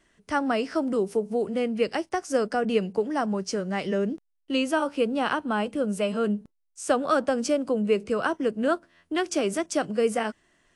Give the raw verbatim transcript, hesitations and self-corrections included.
Thang máy không đủ phục vụ nên việc ách tắc giờ cao điểm cũng là một trở ngại lớn, lý do khiến nhà áp mái thường rẻ hơn. Sống ở tầng trên cùng việc thiếu áp lực nước, nước chảy rất chậm gây ra